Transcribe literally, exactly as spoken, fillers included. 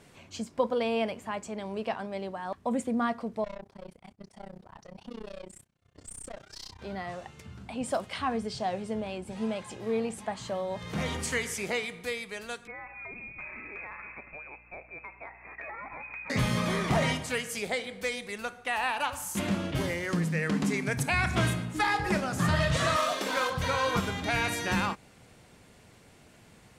She's bubbly and exciting and we get on really well. Obviously Michael Ball plays Edward Turnblad and he is such, you know, he sort of carries the show, he's amazing, he makes it really special. Hey Tracy, hey baby, look at Hey Tracy, hey baby, look at us. Where is there a team that's half as fabulous? Let's go, go, go in the past now.